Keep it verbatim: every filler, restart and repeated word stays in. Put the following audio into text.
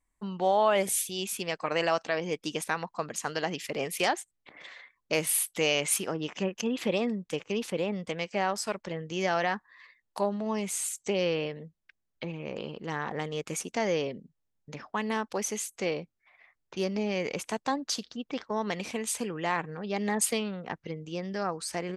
Ball, sí, sí, me acordé la otra vez de ti que estábamos conversando las diferencias. Este, sí, oye, qué, qué diferente, qué diferente. Me he quedado sorprendida ahora cómo este, eh, la, la nietecita de, de Juana, pues este, tiene, está tan chiquita y cómo maneja el celular, ¿no? Ya nacen aprendiendo a usar el